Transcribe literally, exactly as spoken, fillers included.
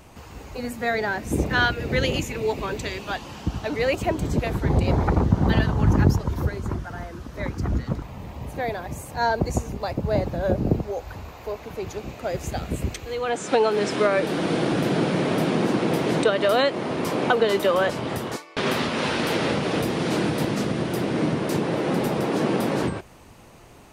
It is very nice. Um, really easy to walk on too, but I'm really tempted to go for a dip. I know the water's absolutely freezing, but I am very tempted. It's very nice. Um, this is like where the walk for Cathedral Cove starts. I really want to swing on this rope. Do I do it? I'm gonna do it.